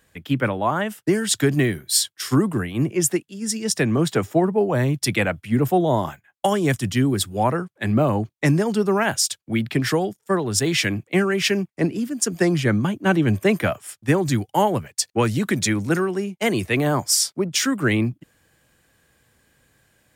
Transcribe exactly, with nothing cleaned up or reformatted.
To keep it alive, there's good news. TruGreen is the easiest and most affordable way to get a beautiful lawn. All you have to do is water and mow, and they'll do the rest. Weed control, fertilization, aeration, and even some things you might not even think of. They'll do all of it, while you can do literally anything else. With TruGreen,